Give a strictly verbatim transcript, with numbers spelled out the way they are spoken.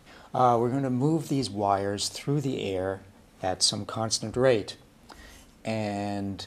Uh, we're going to move these wires through the air at some constant rate. And